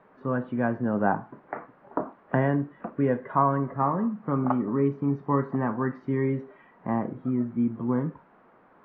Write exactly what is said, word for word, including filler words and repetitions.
So I'll let you guys know that. And we have Colin Colling from the Racing Sports Network series. Uh, he is the Blimp.